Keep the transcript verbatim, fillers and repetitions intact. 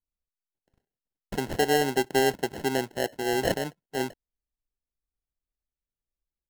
Considering the growth of human population and